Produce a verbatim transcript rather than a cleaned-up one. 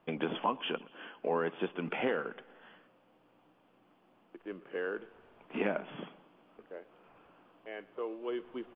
dysfunction, or it's just impaired. It's impaired? Yes. Okay. And so if we